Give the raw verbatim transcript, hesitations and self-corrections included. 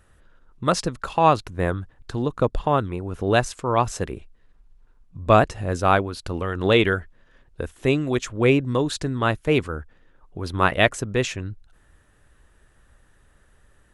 must have caused them to look upon me with less ferocity. But, as I was to learn later, the thing which weighed most in my favor was my exhibition